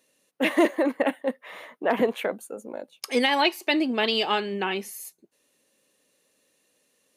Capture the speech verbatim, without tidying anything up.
Not in trips as much. And I like spending money on nice